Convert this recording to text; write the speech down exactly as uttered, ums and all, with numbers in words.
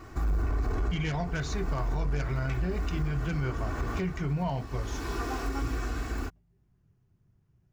Il est remplacé par Robert Lindet qui ne demeura que quelques mois en poste.